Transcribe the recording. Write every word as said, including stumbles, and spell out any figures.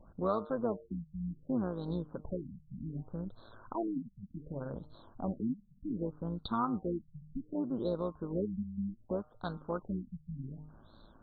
World production sooner than you suppose, he answered. I'm necessary, and in this position Tom Gates may be able to live down this unfortunate affair.